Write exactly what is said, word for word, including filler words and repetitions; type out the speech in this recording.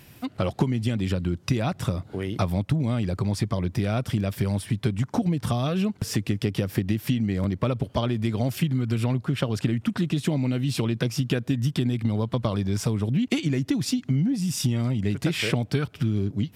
Alors comédien déjà de théâtre, oui. avant tout, hein, il a commencé par le théâtre, il a fait ensuite du court-métrage, c'est quelqu'un qui a fait des films et on n'est pas là pour parler des grands films de Jean-Luc Picard parce qu'il a eu toutes les questions à mon avis sur les Taxi-Caté, Dick Henneck, mais on va pas parler de ça aujourd'hui. Et il a été aussi musicien, il a tout été chanteur, tout, euh, oui.